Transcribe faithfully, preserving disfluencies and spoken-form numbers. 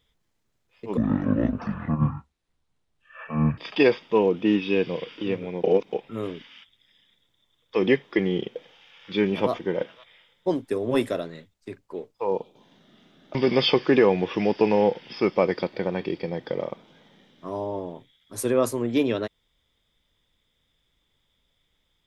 結構、チケスと ディージェー の入れ物と、うん。とリュックにじゅうにさつぐらい。本って重いからね、結構。そう。半分の食料もふもとのスーパーで買っていかなきゃいけないから。ああ。それはその家にはない。